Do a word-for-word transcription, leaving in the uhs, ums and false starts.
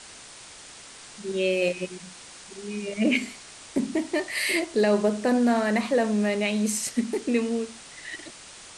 ياه. ياه. لو بطلنا نحلم نعيش نموت.